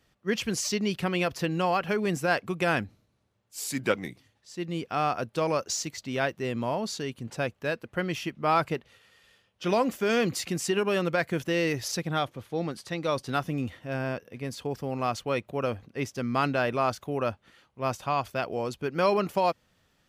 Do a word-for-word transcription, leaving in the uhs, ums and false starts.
Richmond-Sydney coming up tonight. Who wins that? Good game. Sydney. Sydney are one dollar sixty-eight there, Miles, so you can take that. The premiership market, Geelong firmed considerably on the back of their second half performance. ten goals to nothing uh, against Hawthorn last week. What a Easter Monday, last quarter, last half that was. But Melbourne five.